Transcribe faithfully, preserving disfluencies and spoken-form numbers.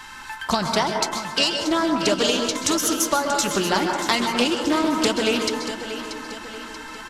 Contact eight nine eight eight two six five nine nine and eight nine eight eight